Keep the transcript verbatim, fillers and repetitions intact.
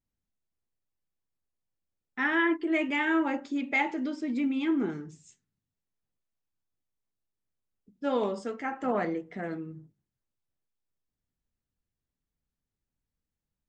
Ah, que legal, aqui perto do sul de Minas. Sou, sou católica.